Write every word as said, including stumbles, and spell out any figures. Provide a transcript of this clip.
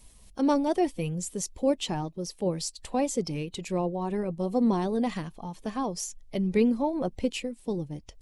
Among other things, this poor child was forced twice a day to draw water above a mile and a half off the house and bring home a pitcher full of it.